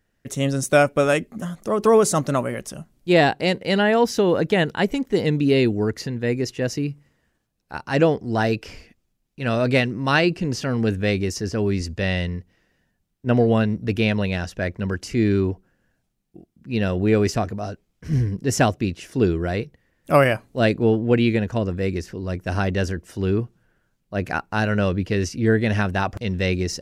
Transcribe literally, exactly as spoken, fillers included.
teams and stuff, but like throw throw us something over here too. Yeah, and, and I also, again, I think the N B A works in Vegas, Jesse. I don't like, you know, again, my concern with Vegas has always been, number one, the gambling aspect. Number two, you know, we always talk about the South Beach flu, right? Oh, yeah. Like, well, what are you going to call the Vegas flu? Like the high desert flu? Like, I, I don't know, because you're going to have that in Vegas